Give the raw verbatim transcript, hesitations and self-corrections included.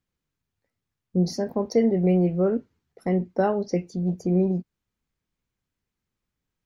Une cinquantaine de bénévoles prennent part aux activités militaires.